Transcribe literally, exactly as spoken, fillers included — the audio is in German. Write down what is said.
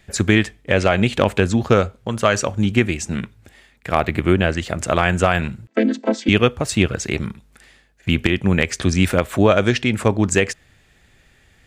Zu Bild, er sei nicht auf der Suche und sei es auch nie gewesen. Gerade gewöhne er sich ans Alleinsein. Wenn es passiere, passiere es eben. Wie Bild nun exklusiv erfuhr, erwischte ihn vor gut sechs